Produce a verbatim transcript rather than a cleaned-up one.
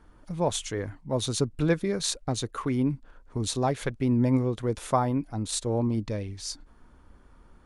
of Austria was as oblivious as a queen whose life had been mingled with fine and stormy days.